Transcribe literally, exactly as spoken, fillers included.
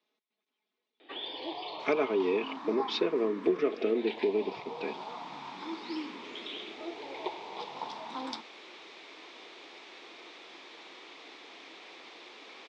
À l'arrière, on observe un beau jardin décoré de fontaines.